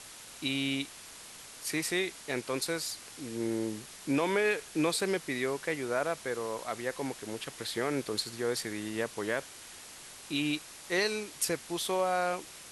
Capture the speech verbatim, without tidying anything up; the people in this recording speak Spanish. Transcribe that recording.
Y sí, sí, entonces mm, no me, no se me pidió que ayudara, pero había como que mucha presión, entonces yo decidí apoyar. Y él se puso a